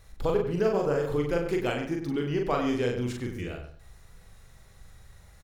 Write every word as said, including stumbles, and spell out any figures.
ফলে বিনা বাধায় খৈতানকে গাড়িতে তুলে নিয়ে পালিয়ে যায় দুষ্কৃতীরা।